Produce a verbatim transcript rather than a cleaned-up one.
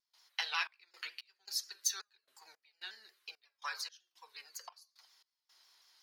Er lag im Regierungsbezirk Gumbinnen in der preußischen Provinz Ost.